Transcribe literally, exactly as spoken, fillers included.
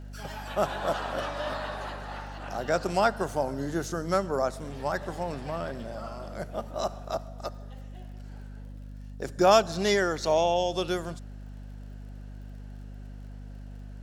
I got the microphone. You just remember, I, the microphone's mine now. If God's near, it's all the difference.